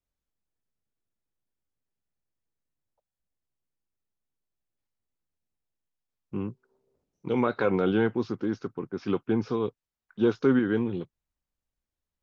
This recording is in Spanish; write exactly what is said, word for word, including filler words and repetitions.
Mm. No, ma, carnal, yo me puse triste porque si lo pienso, ya estoy viviendo en la